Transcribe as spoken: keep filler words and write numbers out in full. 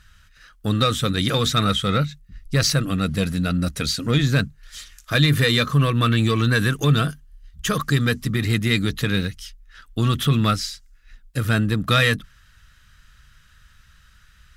Ondan sonra ya o sana sorar ya sen ona derdini anlatırsın. O yüzden halifeye yakın olmanın yolu nedir? Ona çok kıymetli bir hediye götürerek, unutulmaz, efendim gayet